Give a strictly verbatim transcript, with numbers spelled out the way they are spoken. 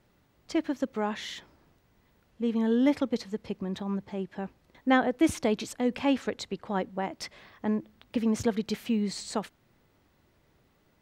tip of the brush, leaving a little bit of the pigment on the paper. Now at this stage it's okay for it to be quite wet and giving this lovely diffused soft